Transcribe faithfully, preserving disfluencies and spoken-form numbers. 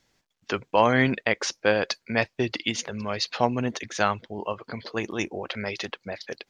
The BoneXpert method is the most prominent example of a completely automated method.